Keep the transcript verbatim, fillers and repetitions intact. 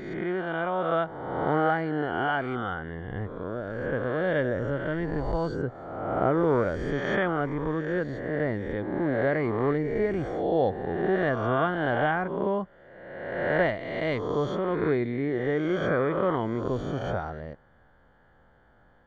la roba online la rimane, ecco, è esattamente il post. Allora, se c'è una tipologia di studenti a cui darei volentieri fuoco come a Giovanna d'Arco, beh, ecco, sono quelli del liceo economico sociale.